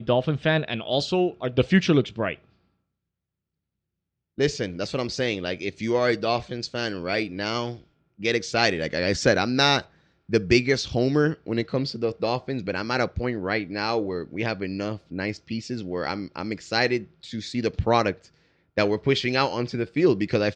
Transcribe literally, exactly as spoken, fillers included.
Dolphin fan, and also uh, the future looks bright. Listen, that's what I'm saying. Like, if you are a Dolphins fan right now, get excited. Like, like I said, I'm not the biggest homer when it comes to the Dolphins, but I'm at a point right now where we have enough nice pieces where I'm I'm excited to see the product that we're pushing out onto the field, because I